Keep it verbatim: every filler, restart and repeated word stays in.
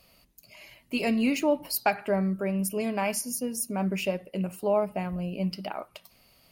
The unusual spectrum brings Leonisis' membership in the Flora family into doubt.